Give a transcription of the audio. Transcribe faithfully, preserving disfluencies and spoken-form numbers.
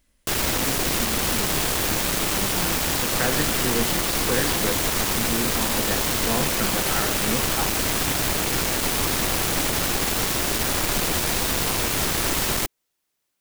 The present rulership squares with the alphabet flow from the Aramaic alphabet.